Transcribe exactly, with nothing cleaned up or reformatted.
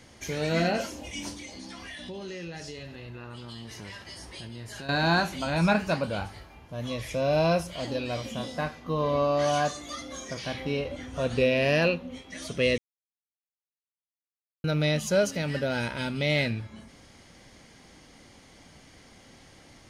Set. Bolehlah dia nih dalam Yesus. Dan Yesus, bagaimana kita berdoa? Dan Yesus, Odel rasa takut. Berkati Odel supaya nama Yesus kami berdoa. Amin.